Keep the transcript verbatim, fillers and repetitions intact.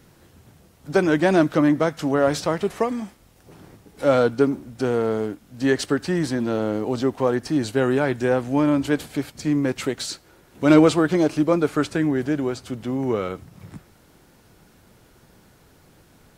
then again, I'm coming back to where I started from. Uh, the, the, the expertise in uh, audio quality is very high. They have one hundred fifty metrics. When I was working at Libon, the first thing we did was to do uh,